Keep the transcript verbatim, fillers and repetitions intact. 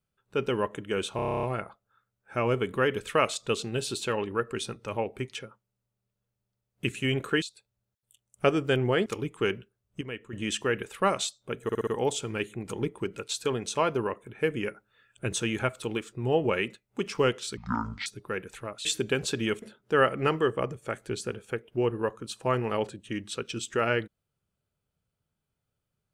that the rocket goes higher. However, greater thrust doesn't necessarily represent the whole picture. If you increased, other than weight the liquid, you may produce greater thrust, but you're also making the liquid that's still inside the rocket heavier, and so you have to lift more weight, which works against the greater thrust. The density of there are a number of other factors that affect water rockets' final altitude, such as drag,